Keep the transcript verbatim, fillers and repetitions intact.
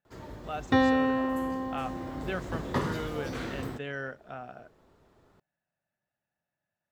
last episode. Uh, they're from Peru, and, and they're uh,